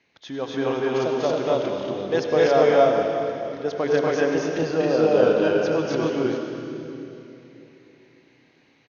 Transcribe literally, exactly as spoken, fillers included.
Tu as fait le n'est-ce pas grave. J'espère que tu as aimé cet épisode de Petit Peu de